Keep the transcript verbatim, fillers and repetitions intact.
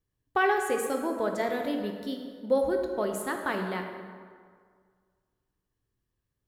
ପାଳ ସେସବୁ ବଜାରରେ ବିକି ବହୁତ ପଇସା ପାଇଲା ।